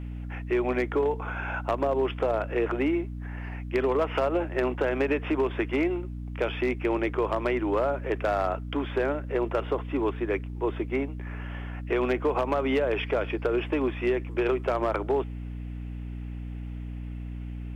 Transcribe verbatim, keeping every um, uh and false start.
eguneko hamabosta erdi, gero Lazal, eunta emeretzi bozekin, Kasik euneko hamairua, eta Tuzen, eunta sortzi bozekin, euneko hamabia eskaz, eta beste guziek berroita hamar boz